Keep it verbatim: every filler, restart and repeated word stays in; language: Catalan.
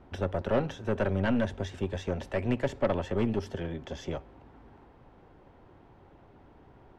de patrons determinant especificacions tècniques per a la seva industrialització.